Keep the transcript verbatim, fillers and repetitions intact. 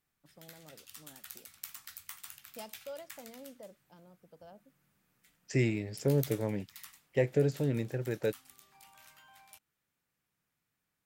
No son una monarquía. ¿Qué actor español inter... Ah, no, ¿te toca darte? Sí, esto me toca a mí. ¿Qué actor español interpreta